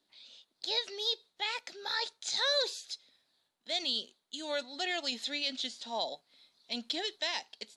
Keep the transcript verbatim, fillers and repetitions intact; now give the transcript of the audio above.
Give me back my toast! Vinny, you are literally three inches tall. And give it back. It's